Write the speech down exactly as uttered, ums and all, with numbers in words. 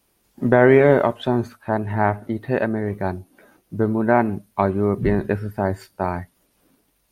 Barrier options can have either American, Bermudan or European exercise style.